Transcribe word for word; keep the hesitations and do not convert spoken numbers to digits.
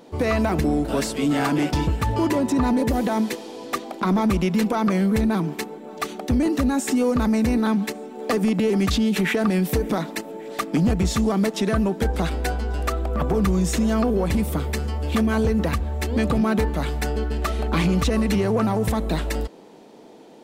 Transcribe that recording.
Pena mo kospinya medi. Who don't na me bodam. Ama me didn't pa me renam. To maintenance yo na me nenam. Every day me chin hwehwe me mfepa. Me nya bisu a me kire no paper. Abono nsia wo hifa. Hema Linda me komade pa. Ahinche ne de wona wo fata.